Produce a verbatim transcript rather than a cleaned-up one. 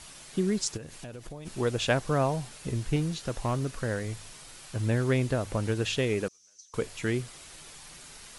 He reached it at a point where the chaparral impinged upon the prairie, and there reined up under the shade of a mezquit tree.